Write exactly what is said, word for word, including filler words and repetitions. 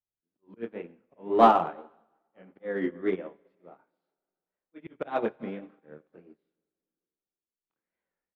living, alive, and very real to us. Would you bow with me in prayer, please?